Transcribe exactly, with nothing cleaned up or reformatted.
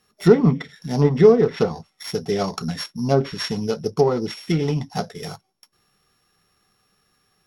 "Drink and enjoy yourself," said the alchemist, noticing that the boy was feeling happier.